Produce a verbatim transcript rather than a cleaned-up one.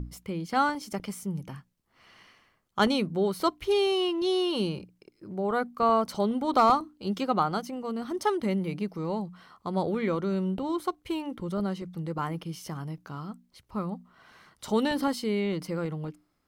스테이션 시작했습니다. 아니 뭐 서핑이 뭐랄까 전보다 인기가 많아진 거는 한참 된 얘기고요. 아마 올 여름도 서핑 도전하실 분들 많이 계시지 않을까 싶어요. 저는 사실 제가 이런 걸